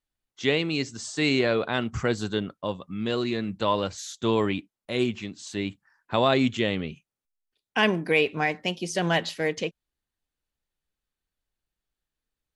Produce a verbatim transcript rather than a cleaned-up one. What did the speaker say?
Jamie is the C E O and president of Million Dollar Story Agency. How are you, Jamie? I'm great, Mark. Thank you so much for taking